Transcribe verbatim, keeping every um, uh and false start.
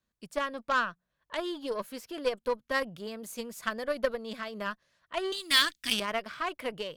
ꯏꯆꯥꯅꯨꯄꯥ, ꯑꯩꯒꯤ ꯑꯣꯐꯤꯁꯀꯤ ꯂꯦꯞꯇꯣꯞꯇ ꯒꯦꯝꯁꯤꯡ ꯁꯥꯟꯅꯔꯣꯏꯗꯕꯅꯤ ꯍꯥꯏꯅ ꯑꯩꯅ ꯀꯌꯥꯔꯛ ꯍꯥꯏꯈ꯭ꯔꯒꯦ?